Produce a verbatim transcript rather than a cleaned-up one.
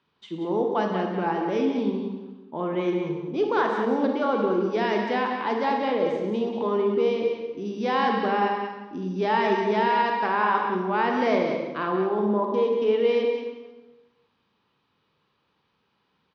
ṣùgbọ́n ó padà gbà lẹ́yìn ọ̀rẹyìn. Nígbà tí wọ́n dé ọ̀dọ̀ ìyá ajá, ajá bẹ̀rẹ̀ sí ní kọrin pé ìyá àgbà, ìyá ìyá ta kù wálẹ̀ àwọn ọmọ kékeré